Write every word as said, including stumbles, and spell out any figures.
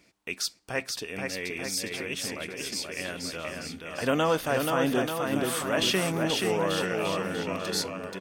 expect in a, in a situation like this, and um, I don't know if I find it refreshing or